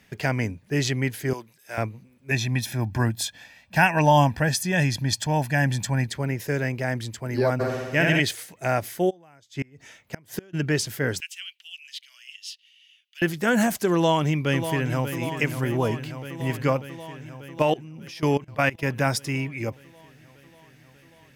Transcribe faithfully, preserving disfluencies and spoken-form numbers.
to come in. There's your midfield. Um, there's your midfield brutes. Can't rely on Prestia. He's missed twelve games in twenty twenty, thirteen games in twenty-one. Yep. He only missed uh, four last year. Come third in the best and fairest. That's how important this guy is. But if you don't have to rely on him being fit and healthy every week, and you've got Bolton, Short, Baker, Dusty, you got